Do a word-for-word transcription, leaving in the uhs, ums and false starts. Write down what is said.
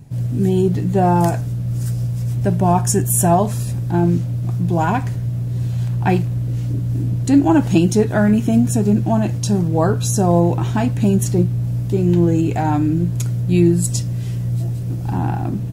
made the the box itself um, black. I didn't want to paint it or anything, so I didn't want it to warp, so I painstakingly um, used uh,